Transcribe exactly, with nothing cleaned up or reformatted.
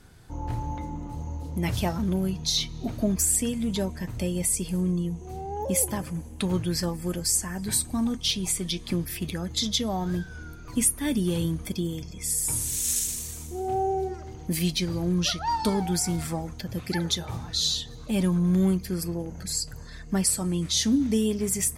Naquela noite, o conselho de Alcateia se reuniu. Estavam todos alvoroçados com a notícia de que um filhote de homem estaria entre eles. Vi de longe todos em volta da grande rocha. Eram muitos lobos, mas somente um deles estava